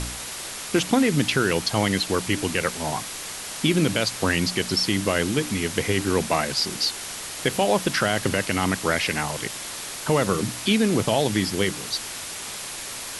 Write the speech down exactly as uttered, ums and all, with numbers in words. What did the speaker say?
There's plenty of material telling us where people get it wrong. Even the best brains get deceived by a litany of behavioral biases. They fall off the track of economic rationality. However, even with all of these labels,